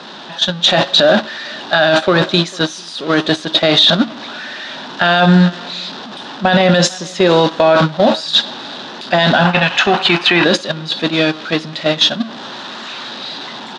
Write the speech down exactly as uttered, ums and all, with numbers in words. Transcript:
chapter uh, for a thesis or a dissertation. Um, my name is Cecile Badenhorst, and I'm going to talk you through this in this video presentation.